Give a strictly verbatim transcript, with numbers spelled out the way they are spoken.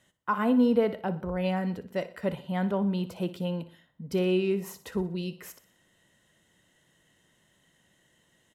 I needed a brand that could handle me taking days to weeks